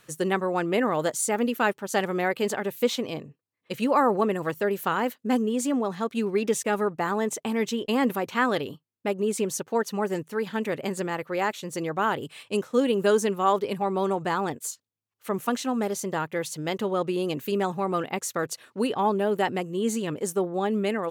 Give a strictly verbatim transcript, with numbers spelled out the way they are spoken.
is the number one mineral that seventy-five percent of Americans are deficient in. If you are a woman over thirty-five, magnesium will help you rediscover balance, energy, and vitality. Magnesium supports more than three hundred enzymatic reactions in your body, including those involved in hormonal balance. From functional medicine doctors to mental well-being and female hormone experts, we all know that magnesium is the one mineral